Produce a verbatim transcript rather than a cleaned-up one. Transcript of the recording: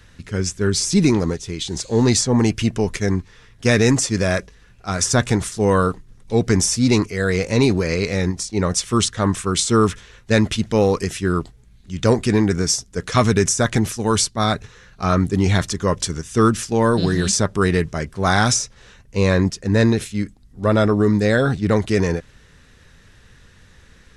because there's seating limitations. Only so many people can get into that uh, second floor open seating area anyway, and you know it's first come, first serve. Then people, if you're you don't get into this the coveted second floor spot, um, then you have to go up to the third floor mm-hmm. where you're separated by glass, and and then if you run out of room there, you don't get in it.